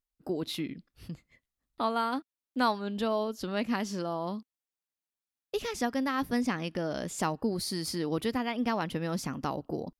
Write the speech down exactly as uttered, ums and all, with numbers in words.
过去。好啦，那我们就准备开始咯。一开始要跟大家分享一个小故事，是我觉得大家应该完全没有想到过，